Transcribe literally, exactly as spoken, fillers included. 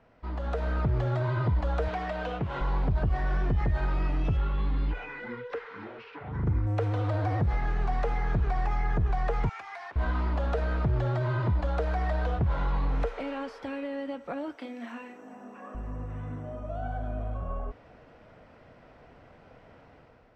Broken heart.